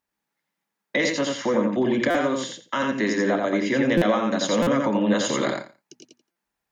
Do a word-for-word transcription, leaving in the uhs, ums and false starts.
Estos fueron publicados antes de la aparición de la banda sonora como una sola.